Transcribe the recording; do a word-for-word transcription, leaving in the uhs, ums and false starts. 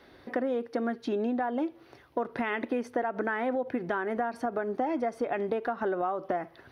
करें, एक चम्मच चीनी डालें और फेंट के इस तरह बनाएं, वो फिर दानेदार सा बनता है, जैसे अंडे का हलवा होता है।